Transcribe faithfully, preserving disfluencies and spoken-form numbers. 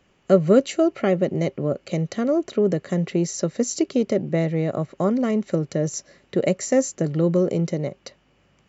A virtual private network can tunnel through the country's sophisticated barrier of online filters to access the global Internet.